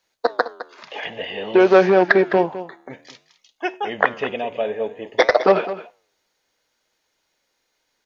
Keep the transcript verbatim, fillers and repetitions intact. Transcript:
They're in the hills. They're the hill people. We've been taken out by the hill people.